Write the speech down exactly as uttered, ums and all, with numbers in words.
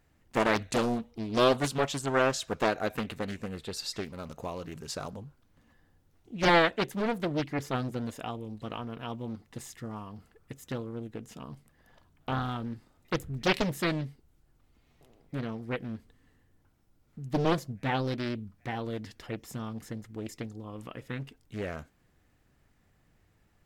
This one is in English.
that I don't love as much as the rest, but that, I think, if anything, is just a statement on the quality of this album. Yeah, it's one of the weaker songs on this album, but on an album this strong, it's still a really good song. Um, it's Dickinson, you know, written the most ballady, ballad-type song since Wasting Love, I think. Yeah.